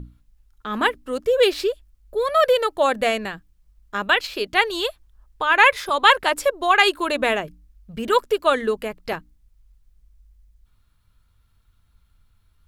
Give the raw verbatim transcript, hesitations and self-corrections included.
আমার প্রতিবেশী কোনোদিনও কর দেয় না, আবার সেটা নিয়ে পাড়ার সবার কাছে বড়াই করে বেড়ায়। বিরক্তিকর লোক একটা!